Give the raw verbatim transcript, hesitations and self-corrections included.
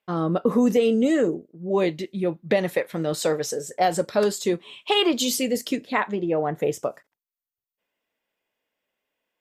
um, who they knew would you know, benefit from those services, as opposed to, hey, did you see this cute cat video on Facebook?